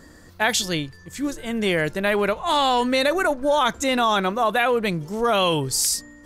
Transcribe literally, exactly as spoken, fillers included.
Actually, if he was in there, then I would have- Oh man, I would have walked in on him. Oh, that would have been gross.